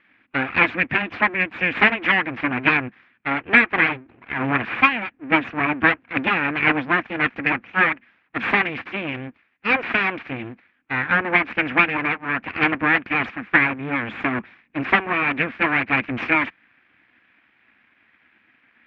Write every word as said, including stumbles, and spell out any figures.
Uh, as we pay tribute to Sonny Jorgensen again, uh, not that I, I want to say it this way, but again, I was lucky enough to be a part of Sonny's team and Sam's team uh, on the Redskins Radio Network and the broadcast for five years. So in some way, I do feel like I can share